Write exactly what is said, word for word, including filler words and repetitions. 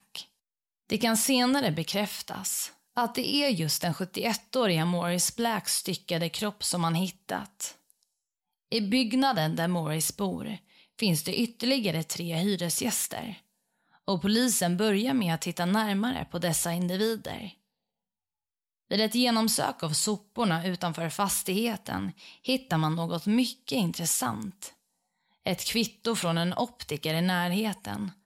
Det kan senare bekräftas att det är just den sjuttioettåriga Maurice Blacks styckade kropp som man hittat. I byggnaden där Maurice bor finns det ytterligare tre hyresgäster och polisen börjar med att titta närmare på dessa individer. Vid ett genomsök av soporna utanför fastigheten hittar man något mycket intressant. Ett kvitto från en optiker i närheten